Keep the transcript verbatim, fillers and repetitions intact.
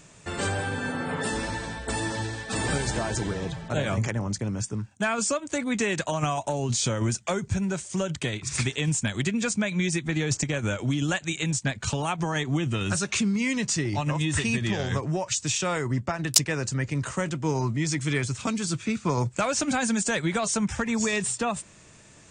Those guys are weird. I don't think anyone's going to miss them. Now, something we did on our old show was open the floodgates to the internet. We didn't just make music videos together. We let the internet collaborate with us. As a community on a of music people video. that watched the show, we banded together to make incredible music videos with hundreds of people. That was sometimes a mistake. We got some pretty weird stuff.